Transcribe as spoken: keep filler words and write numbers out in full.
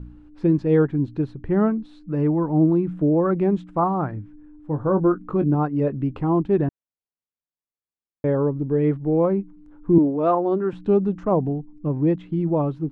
Since Ayrton's disappearance, they were only four against five, for Herbert could not yet be counted, and the care of the brave boy, who well understood the trouble of which he was the